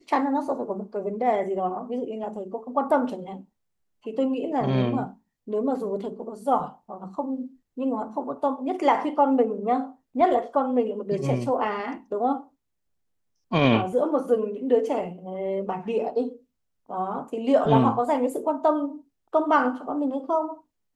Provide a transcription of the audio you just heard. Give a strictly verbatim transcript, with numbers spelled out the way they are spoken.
chắc chắn là nó sẽ phải có một cái vấn đề gì đó, ví dụ như là thầy cô không quan tâm chẳng hạn. Thì tôi nghĩ là nếu Ừ. mà nếu mà dù thầy cô có giỏi hoặc là không, nhưng mà họ không quan tâm, nhất là khi con mình nhá, nhất là khi con mình là một đứa trẻ Ừ. châu Á, đúng không? Ừ. Ở giữa một rừng những đứa trẻ ờ, bản địa đi đó, thì liệu là họ Ừ. có dành cái sự quan tâm công bằng cho con mình hay không?